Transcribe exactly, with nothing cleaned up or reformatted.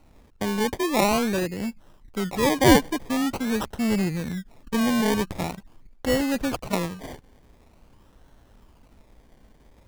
A little while later, they drove off with him to his committee room in the motor car, gay with his colors.